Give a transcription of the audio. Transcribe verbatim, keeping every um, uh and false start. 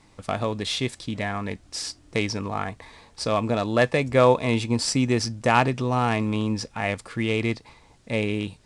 If I hold the shift key down, it stays in line. So I'm going to let that go, and as you can see, this dotted line means I have created a